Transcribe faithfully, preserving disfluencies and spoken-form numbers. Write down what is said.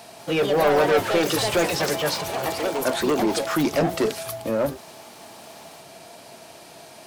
Of war, whether a preemptive strike is ever justified. Absolutely, it's preemptive, you know?